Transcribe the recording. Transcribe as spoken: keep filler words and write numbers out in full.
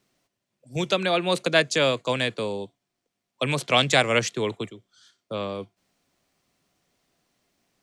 હું તમને ઓલમોસ્ટ કદાચ કહું ને તો ઓલમોસ્ટ ત્રણ ચાર વર્ષથી ઓળખું છું.